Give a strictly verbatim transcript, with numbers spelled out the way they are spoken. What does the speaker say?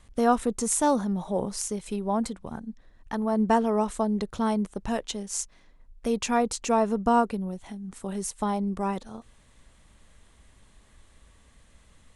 They offered to sell him a horse if he wanted one, and when Bellerophon declined the purchase, they tried to drive a bargain with him for his fine bridle.